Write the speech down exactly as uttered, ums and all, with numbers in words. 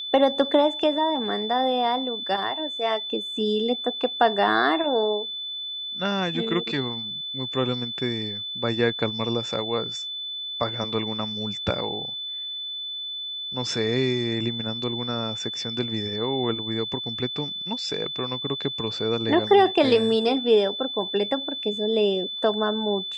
Pero ¿tú crees que esa demanda dé al lugar? O sea, que sí le toque pagar o... Nah, yo creo que mm, um, muy probablemente vaya a calmar las aguas pagando alguna multa o, no sé, eliminando alguna sección del video o el video por completo. No sé, pero no creo que proceda No creo que legalmente. elimine el video por completo porque eso le toma mucho.